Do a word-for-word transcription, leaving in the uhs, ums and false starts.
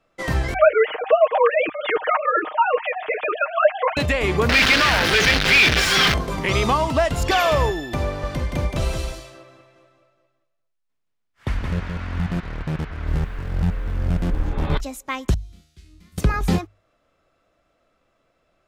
The day when we can all live in peace. Hey, Nemo, let's go! Just by small step.